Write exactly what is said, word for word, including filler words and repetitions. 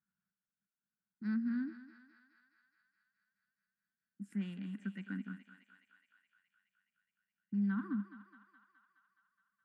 Ujú. Sí, eso te cuento. No.